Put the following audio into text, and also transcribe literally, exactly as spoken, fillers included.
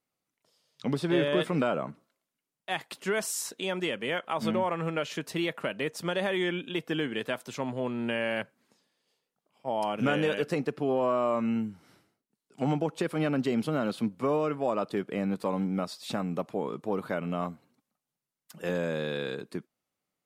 Och måste vi utgå ifrån där då? Actress E M D B, alltså mm. då har hon hundratjugotre credits, men det här är ju lite lurigt eftersom hon eh, har... Men jag, jag tänkte på, um, om man bortser från Jenna Jameson här, som bör vara typ en av de mest kända porrstjärnorna, eh, typ